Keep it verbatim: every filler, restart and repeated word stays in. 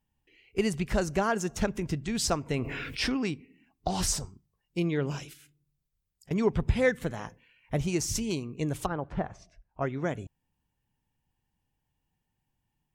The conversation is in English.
It is because God is attempting to do something truly awesome in your life. And you were prepared for that. And he is seeing in the final test, are you ready?